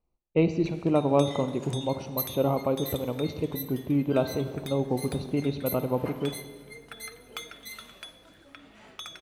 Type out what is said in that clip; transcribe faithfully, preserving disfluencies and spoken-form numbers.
Eestis on küllaga valdkondi, kuhu maksumaksja raha paigutamine on mõistlikum kui püüd üles ehitada Nõukogude stiilis medalivabrikuid.